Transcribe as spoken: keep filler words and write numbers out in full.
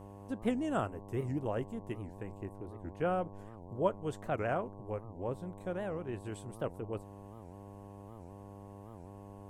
his opinion on it. Did he like it? Did he think it was a good job? What was cut out? What wasn't cut out? Is there some stuff that was